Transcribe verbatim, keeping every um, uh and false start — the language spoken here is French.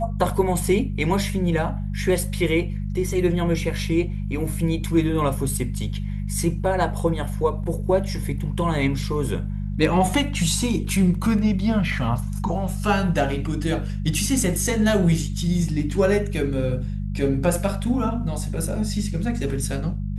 t'as recommencé, et moi je finis là, je suis aspiré, t'essayes de venir me chercher, et on finit tous les deux dans la fosse septique. C'est pas la première fois, pourquoi tu fais tout le temps la même chose? Mais en fait, tu sais, tu me connais bien, je suis un grand fan d'Harry Potter. Et tu sais, cette scène-là où ils utilisent les toilettes comme, euh, comme passe-partout, là? Non, c'est pas ça? Si, c'est comme ça qu'ils appellent ça, non?